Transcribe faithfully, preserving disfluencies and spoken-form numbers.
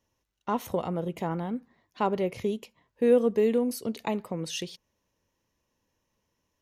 Afroamerikanern habe der Krieg höhere Bildungs- und Einkommensschichten